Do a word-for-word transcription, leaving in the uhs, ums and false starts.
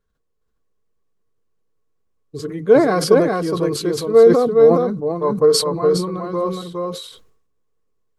Se alguém ganhar essa daqui, essa daqui, você vai dar bom, né? Vai aparecer mais um negócio.